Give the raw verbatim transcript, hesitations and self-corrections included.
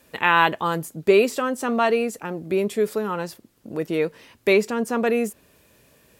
ad on based on somebody's, I'm being truthfully honest with you, based on somebody's